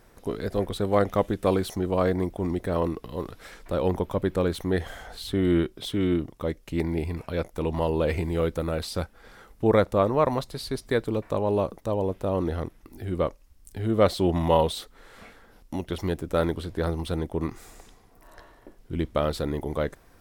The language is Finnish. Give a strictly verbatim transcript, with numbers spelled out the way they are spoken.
että onko se vain kapitalismi vai niin kuin mikä on, on, tai onko kapitalismi syy, syy kaikkiin niihin ajattelumalleihin, joita näissä puretaan. Varmasti siis tietyllä tavalla, tavalla tämä on ihan hyvä, hyvä summaus, mutta jos mietitään niin kuin sit ihan semmoisen niin kuin ylipäänsä niin kuin kaik,